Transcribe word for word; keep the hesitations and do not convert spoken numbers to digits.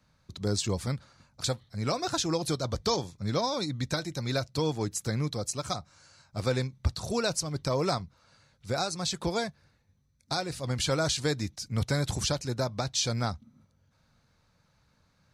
באיזשהו אופן. עכשיו, אני לא אומר לך שהוא לא רוצה להיות אבא טוב, אני לא ביטלתי את המילה טוב או הצטיינות או הצלחה, אבל הם פתחו לעצמם את העולם. ואז מה שקורה, א', הממשלה השוודית נותנת חופשת לידה בת שנה,